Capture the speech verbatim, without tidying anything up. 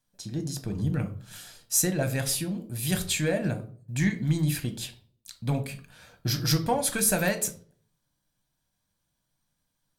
il est disponible. C'est la version virtuelle du Mini-Fric. Donc, je, je pense que ça va être